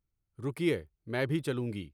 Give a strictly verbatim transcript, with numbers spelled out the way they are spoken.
رُکیے، میں بھی چلوں گی۔